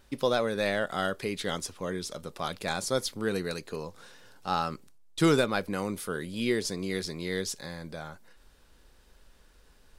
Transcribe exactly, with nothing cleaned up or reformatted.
people that were there are Patreon supporters of the podcast. So that's really, really cool. Um, two of them I've known for years and years and years. And uh,